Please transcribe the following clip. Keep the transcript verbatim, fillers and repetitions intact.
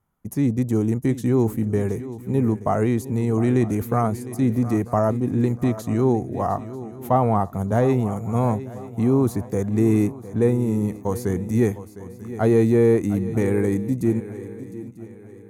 tí ìdíje Olympics yóò fi bẹ̀rẹ̀ nílùú Paris ní orílẹ̀-èdè France, tí ìdíje Paralympics yóò wà fáwọn àkàndá èèyàn náà yóò sì tẹ̀lé lẹ́yìn ọ̀sẹ̀ díẹ̀. Ayẹyẹ ìbẹ̀rẹ̀ ìdíje